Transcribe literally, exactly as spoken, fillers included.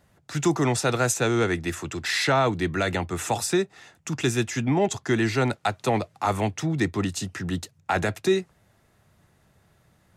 Plutôt que l'on s'adresse à eux avec des photos de chats ou des blagues un peu forcées, toutes les études montrent que les jeunes attendent avant tout des politiques publiques adaptées,